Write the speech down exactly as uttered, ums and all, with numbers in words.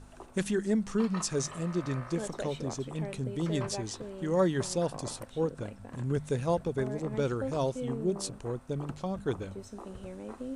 If your imprudence has ended in difficulties and inconveniences, you are yourself to support them, and with the help of a little better health, you would support them and conquer them. Do something here, maybe?